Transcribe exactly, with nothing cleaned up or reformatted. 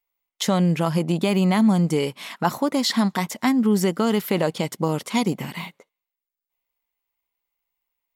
چون راه دیگری نمانده و خودش هم قطعاً روزگار فلاکتبارتری دارد.